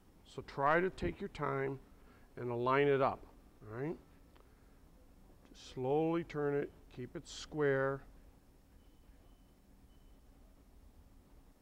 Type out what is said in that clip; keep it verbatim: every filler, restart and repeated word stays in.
So try to take your time and align it up, all right? Just slowly turn it, keep it square.